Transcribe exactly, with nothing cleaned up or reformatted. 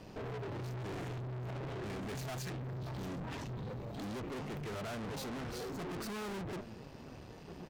este, desfase y, y yo creo que quedará en dos semanas. Aproximadamente